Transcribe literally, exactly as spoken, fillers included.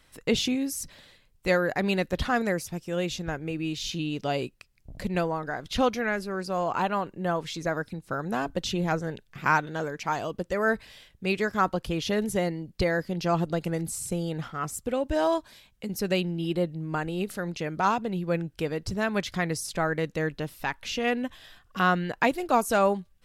issues. There, I mean, at the time there was speculation that maybe she like could no longer have children as a result. I don't know if she's ever confirmed that, but she hasn't had another child. But there were major complications, and Derek and Jill had like an insane hospital bill, and so they needed money from Jim Bob, and he wouldn't give it to them, which kind of started their defection. Um, I think also